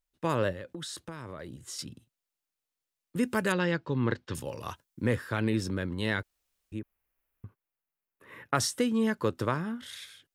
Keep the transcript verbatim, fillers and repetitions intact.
Palé, uspávající. Vypadala jako mrtvola, mechanismem nějaký. A stejně jako tvář,